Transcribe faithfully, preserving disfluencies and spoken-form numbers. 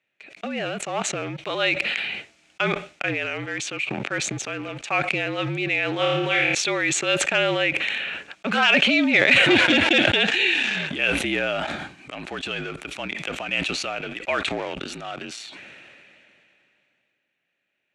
Oh yeah, that's awesome. But like, I'm, again, I'm a very social person, so I love talking, I love meeting, I love learning stories, so that's kind of like, I'm glad I came here. Yeah, the, uh, unfortunately, the, the, funny, the financial side of the arts world is not as